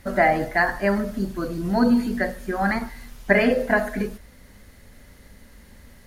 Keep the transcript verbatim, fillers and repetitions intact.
proteica è un tipo di modificazione pre-trascrittiva.